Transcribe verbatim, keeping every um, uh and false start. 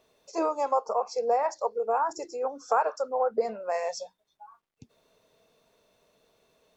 Ynskriuwingen moatte op syn lêst op de woansdeitejûn foar it toernoai binnen wêze.